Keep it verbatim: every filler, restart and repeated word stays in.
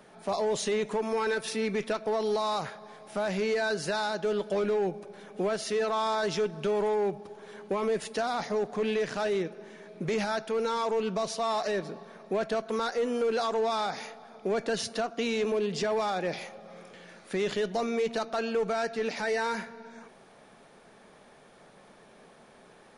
فأوصيكم ونفسي بتقوى الله، فهي زاد القلوب وسراج الدروب ومفتاح كل خير، بها تنار البصائر وتطمئن الأرواح وتستقيم الجوارح. في خضم تقلبات الحياة